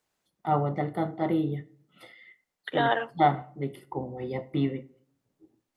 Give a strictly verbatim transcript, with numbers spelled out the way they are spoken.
Aguas de alcantarilla, suele Claro. pasar de que como ella vive